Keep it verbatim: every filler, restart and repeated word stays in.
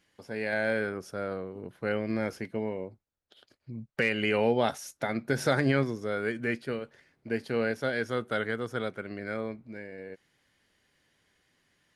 O sea, ya, o sea, fue una así como peleó bastantes años, o sea, de, de hecho, de hecho, esa, esa tarjeta se la terminé